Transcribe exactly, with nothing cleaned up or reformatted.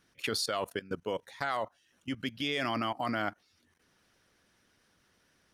yourself in the book, how you begin on a on a